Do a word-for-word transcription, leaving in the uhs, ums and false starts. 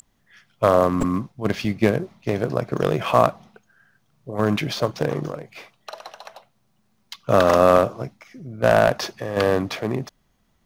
Um, what if you get gave it like a really hot orange or something like uh, like that, and turn the